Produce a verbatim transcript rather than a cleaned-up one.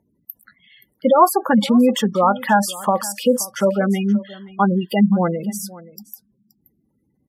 It also continued to broadcast Fox Kids programming on weekend mornings.